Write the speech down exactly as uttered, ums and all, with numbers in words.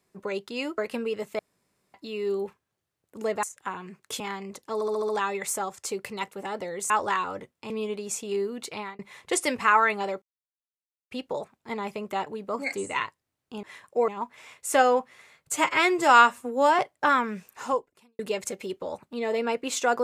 break you, or it can be the thing that you live out, um, and allow yourself to connect with others out loud. Community's huge, and just empowering other people. And I think that we both yes. do that. And, or, you know, so to end off, what um, hope can you give to people? You know, they might be struggling